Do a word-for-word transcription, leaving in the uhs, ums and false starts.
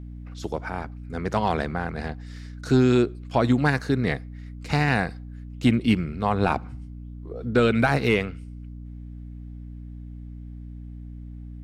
สุขภาพนะไม่ต้องเอาอะไรมากนะฮะคือพออายุมากขึ้นเนี่ยแค่กินอิ่มนอนหลับเดินได้เอง